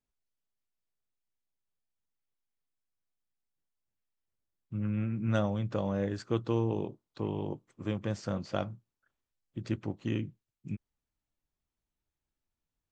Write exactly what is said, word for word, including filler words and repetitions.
Hum, Não, então, é isso que eu tô, tô, venho pensando, sabe? E tipo, que